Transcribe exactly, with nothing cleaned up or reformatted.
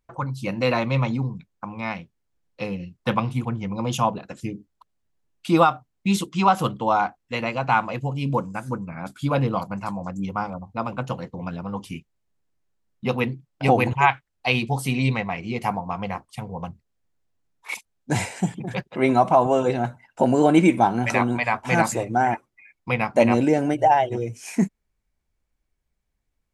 คนเขียนใดๆไม่มายุ่งทำง่ายเออแต่บางทีคนเขียนมันก็ไม่ชอบแหละแต่คือพี่ว่าพี่สุพี่ว่าส่วนตัวใดๆก็ตามไอ้พวกที่บ่นนักบ่นหนาพี่ว่าเดลอดมันทำออกมาดีมากแล้วเนอะแล้วมันก็จบในตัวมันแล้วมันโอเคยกเว้นยกเว้นภาคไอ้พวกซีรีส์ใหม่ๆที่จะทำออกมาไม่นับช่างหัวมัน Ring of Power ใช่ไหมผมคือคนที่ผิดหวังนะไม่นับไม่นับไม่นับสวยมากไม่นับแต่เนื้อเรื่องไม่ได้เลย